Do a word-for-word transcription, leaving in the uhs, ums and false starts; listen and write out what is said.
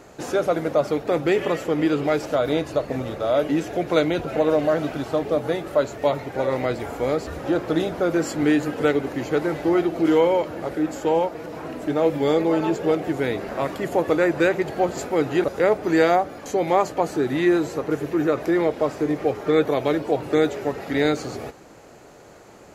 Essa alimentação também para as famílias mais carentes da comunidade. Isso complementa o programa Mais Nutrição também, que faz parte do programa Mais Infância. Dia trinta desse mês, entrega do Cristo Redentor e do Curió, acredite só, final do ano ou início do ano que vem. Aqui em Fortaleza, a ideia é que a gente possa expandir, é ampliar, somar as parcerias. A Prefeitura já tem uma parceria importante, trabalho importante com as crianças